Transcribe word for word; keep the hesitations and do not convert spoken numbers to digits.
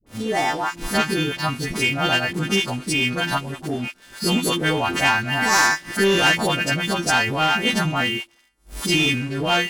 ที่แล้วอะก็คือทำสูงๆแล้วหลายๆพื้นที่ของจีนก็ทำอุณหภูมิสูงสุดในประวัติการนะฮะคือหลายคนอาจจะไม่เข้าใจว่าเอ๊ะทำไมจีนหรือว่า